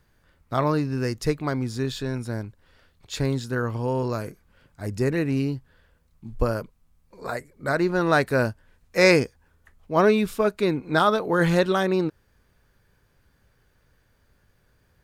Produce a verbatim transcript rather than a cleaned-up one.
Not only did they take my musicians and change their whole like identity, but like not even like a, hey, why don't you fucking, now that we're headlining